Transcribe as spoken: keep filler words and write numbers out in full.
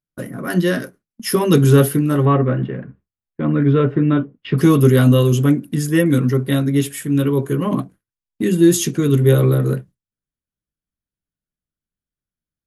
Ya bence şu anda güzel filmler var bence yani. Şu anda güzel filmler çıkıyordur yani daha doğrusu. Ben izleyemiyorum. Çok genelde geçmiş filmlere bakıyorum ama yüzde yüz çıkıyordur bir yerlerde.